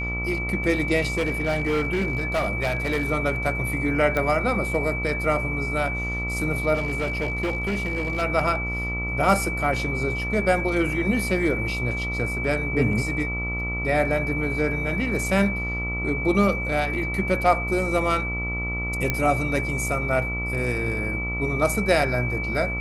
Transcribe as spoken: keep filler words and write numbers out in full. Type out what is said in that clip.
ilk küpeli gençleri falan gördüğümde tamam yani televizyonda bir takım figürler de vardı ama sokakta etrafımızda, sınıflarımızda çok yoktu. Şimdi bunlar daha daha sık karşımıza çıkıyor. Ben bu özgünlüğü seviyorum işin açıkçası. Ben benimkisi bir değerlendirme üzerinden değil de sen bunu yani ilk küpe taktığın zaman etrafındaki insanlar e, bunu nasıl değerlendirdiler?